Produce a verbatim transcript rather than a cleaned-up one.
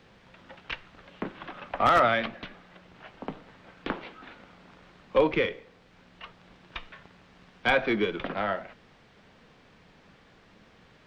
All right. Okay. That's a good one. All right.